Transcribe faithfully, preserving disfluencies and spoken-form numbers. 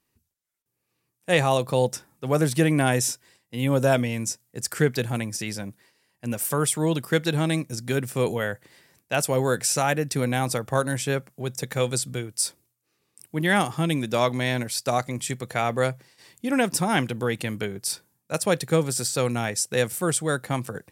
Hey, Holocult. The weather's getting nice, and you know what that means. It's cryptid hunting season. And the first rule to cryptid hunting is good footwear. That's why we're excited to announce our partnership with Tecovas Boots. When you're out hunting the Dogman or stalking Chupacabra, you don't have time to break in boots. That's why Tecovas is so nice. They have first wear comfort.